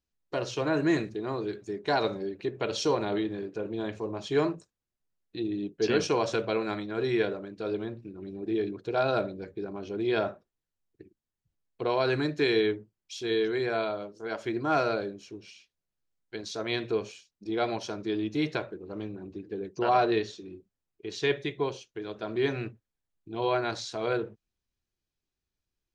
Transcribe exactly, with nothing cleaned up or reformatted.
personalmente, ¿no? De, de carne, de qué persona viene determinada información, y, pero sí. Eso va a ser para una minoría, lamentablemente, una minoría ilustrada, mientras que la mayoría eh, probablemente se vea reafirmada en sus pensamientos, digamos, antielitistas, pero también antiintelectuales claro. y escépticos, pero también no van a saber